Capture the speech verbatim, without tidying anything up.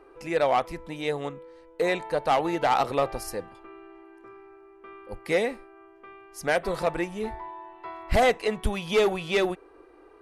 ليرة وعطيتني اياهم قال كتعويض على اغلاطها السابقة. اوكي سمعتوا الخبرية؟ هيك انتوا وياه وياه